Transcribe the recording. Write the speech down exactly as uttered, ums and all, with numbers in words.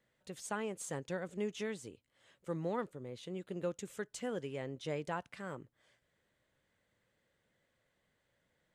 Science Center of New Jersey. For more information, you can go to fertility n j dot com.